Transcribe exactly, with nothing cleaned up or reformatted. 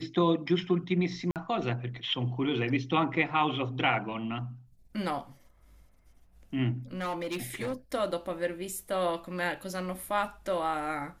visto giusto ultimissima cosa perché sono curioso, hai visto anche House of Dragon? No, Mm, no, mi ok. rifiuto dopo aver visto come, cosa hanno fatto a